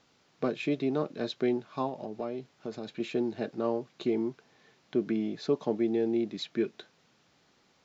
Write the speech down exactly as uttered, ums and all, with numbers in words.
but she did not explain how or why her suspicions had now came to be so conveniently dispelled